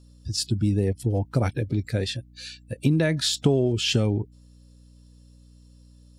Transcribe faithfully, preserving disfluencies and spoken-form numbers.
It's to be there for C R U T application. The index store show